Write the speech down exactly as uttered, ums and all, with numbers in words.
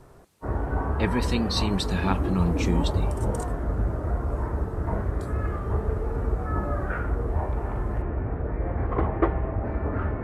Everything seems to happen on Tuesday.